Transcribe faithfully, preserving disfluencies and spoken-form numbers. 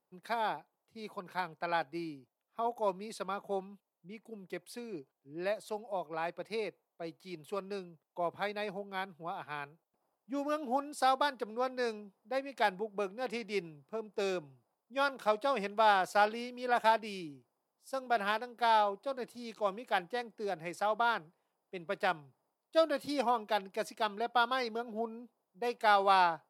สินค้าที่ค่อนข้างตลาดดีเฮาก็มีสมาคมมีกลุ่มเก็บซื้อและส่งออกหลายประเทศไปจีนส่วนหนึ่งก็ภายในโรงงานหัวอาหารอยู่เมืองหุนชาวบ้านจำนวนหนึ่งได้มีการบุกเบิกเนื้อที่ดินเพิ่มเติมย้อนเขาเจ้าเห็นว่าสาลีมีราคาดีซึ่งปัญหาดังกล่าวเจ้าหน้าที่ก็มีการแจ้งเตือนให้ชาวบ้านเป็นประจำเจ้าหน้าที่ห้องกันกสิกรรมและป่าไม้เมืองหุนได้กล่าวว่า